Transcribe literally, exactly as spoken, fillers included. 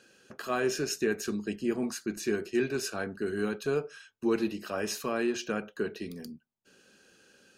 Kreises, der zum Regierungsbezirk Hildesheim gehörte, wurde die kreisfreie Stadt Göttingen.